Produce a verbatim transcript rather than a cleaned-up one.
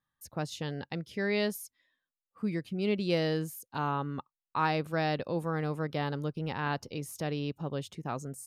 this question. I'm curious who your community is. Um, I've read over and over again, I'm looking at a study published two thousand